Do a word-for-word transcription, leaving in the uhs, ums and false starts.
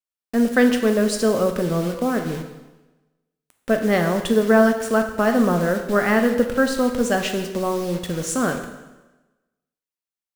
and the French window still opened on the garden. But now, to the relics left by the mother were added the personal possessions belonging to the son.